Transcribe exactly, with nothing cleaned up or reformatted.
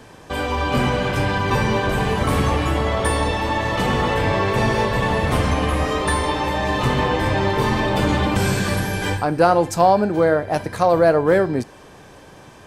I'm Donald Tallman. We're at the Colorado Railroad Museum.